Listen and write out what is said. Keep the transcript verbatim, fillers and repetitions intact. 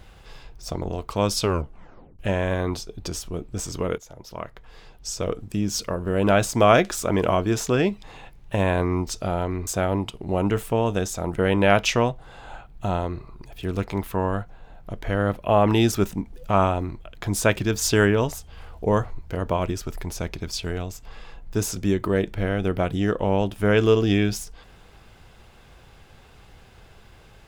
So I'm a little closer, and just this is what it sounds like. So these are very nice mics, I mean, obviously, and um, sound wonderful. They sound very natural. Um, if you're looking for a pair of Omnis with um, consecutive serials, or a pair of bodies with consecutive serials, this would be a great pair. They're about a year old, very little use.